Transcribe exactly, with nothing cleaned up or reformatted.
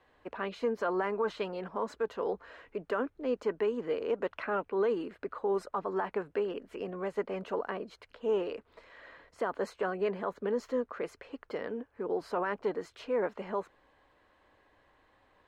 Patients are languishing in hospital who don't need to be there but can't leave because of a lack of beds in residential aged care. South Australian Health Minister Chris Picton, who also acted as chair of the Health